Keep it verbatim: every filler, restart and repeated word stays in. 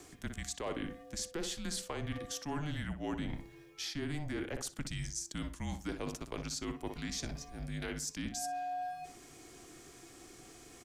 that we've started, the specialists find it extraordinarily rewarding sharing their expertise to improve the health of underserved populations in the United States